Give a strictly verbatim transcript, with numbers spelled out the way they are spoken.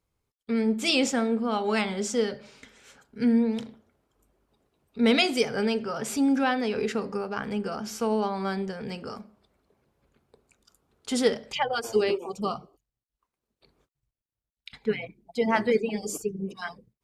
嗯，记忆深刻，我感觉是，嗯，梅梅姐的那个新专的有一首歌吧，那个《So Long London》那个，就是泰勒·斯威夫特，对，就是他最近的新专。